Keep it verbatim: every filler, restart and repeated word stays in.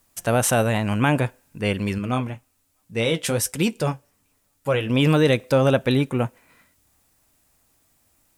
está basada en un manga del mismo nombre. De hecho, escrito por el mismo director de la película.